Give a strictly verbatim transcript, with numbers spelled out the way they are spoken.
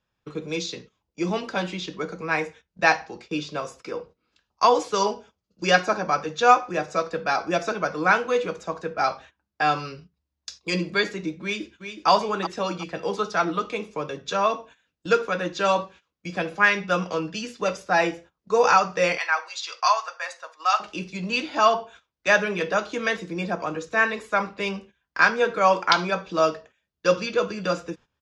recognition. Your home country should recognize that vocational skill. Also, we have talked about the job, we have talked about, we have talked about the language, we have talked about um, university degree. I also want to tell you, you can also start looking for the job. Look for the job. You can find them on these websites. Go out there, and I wish you all the best of luck. If you need help gathering your documents, if you need help understanding something, I'm your girl, I'm your plug. w w w dot